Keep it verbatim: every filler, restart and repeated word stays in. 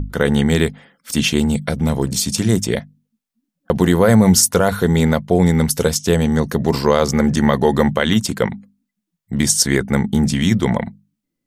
крайней мере, в течение одного десятилетия. Обуреваемым страхами и наполненным страстями мелкобуржуазным демагогом-политиком, бесцветным индивидуумом,